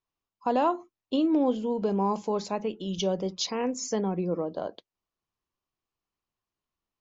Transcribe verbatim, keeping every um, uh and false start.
حالا این موضوع به ما فرصت ایجاد چند سناریو را داد.